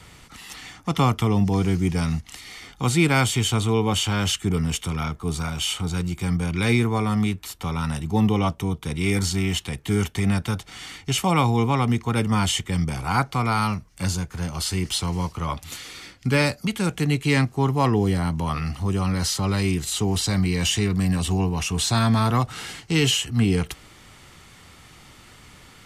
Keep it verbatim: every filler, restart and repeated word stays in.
A tartalomból röviden. Az írás és az olvasás különös találkozás. Az egyik ember leír valamit, talán egy gondolatot, egy érzést, egy történetet, és valahol valamikor egy másik ember rátalál ezekre a szép szavakra. De mi történik ilyenkor valójában? Hogyan lesz a leírt szó személyes élmény az olvasó számára, és miért?